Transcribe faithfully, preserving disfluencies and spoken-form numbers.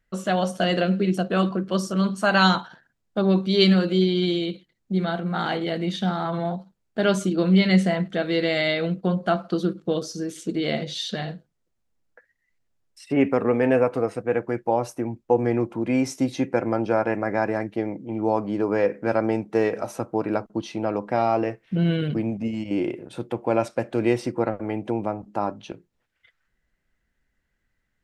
Possiamo stare tranquilli, sappiamo che quel posto non sarà proprio pieno di, di marmaglia, diciamo. Però sì, conviene sempre avere un contatto sul posto se si riesce. Sì, perlomeno è dato da sapere quei posti un po' meno turistici per mangiare magari anche in, in luoghi dove veramente assapori la cucina locale, Mm. quindi sotto quell'aspetto lì è sicuramente un vantaggio.